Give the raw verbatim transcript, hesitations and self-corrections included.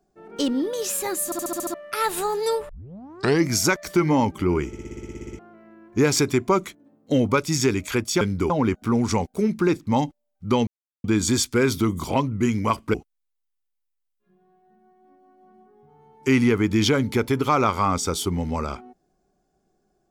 Et mille cinq cents avant nous. Exactement, Chloé. Et à cette époque, on baptisait les chrétiens en les plongeant complètement dans des espèces de grandes baignoires pleines. Et il y avait déjà une cathédrale à Reims à ce moment-là.